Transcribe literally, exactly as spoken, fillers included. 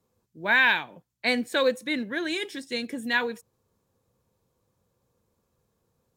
Wow. And so it's been really interesting 'cause now we've